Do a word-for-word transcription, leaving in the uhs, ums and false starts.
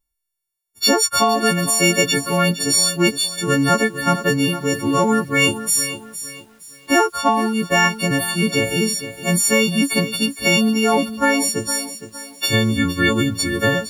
Just call them and say that you're going to switch to another company with lower rates. They'll call you back in a few days and say you can keep paying the old prices. Can you really do that?